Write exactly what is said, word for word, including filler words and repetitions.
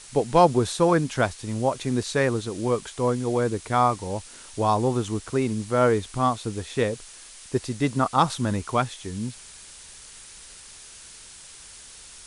But Bob was so interested in watching the sailors at work stowing away the cargo while others were cleaning various parts of the ship that he did not ask many questions.